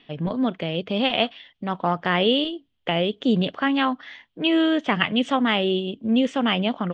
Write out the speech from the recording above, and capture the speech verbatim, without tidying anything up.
Phải mỗi một cái thế hệ ấy, nó có cái cái kỷ niệm khác nhau. Như chẳng hạn như sau này như sau này nhá, khoảng độ